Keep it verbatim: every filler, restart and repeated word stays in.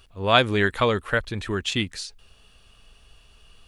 A livelier color crept into her cheeks.